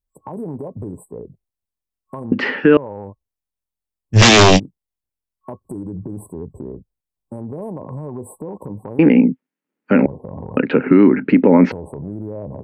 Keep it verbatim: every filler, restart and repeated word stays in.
I didn't get boosted until the updated booster appeared. And then I was still complaining. I don't know, like to who? To people on social media, and I